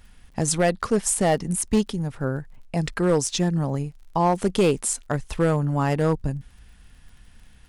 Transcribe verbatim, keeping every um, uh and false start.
As Redcliffe said in speaking of her, and girls generally, all the gates are thrown wide open.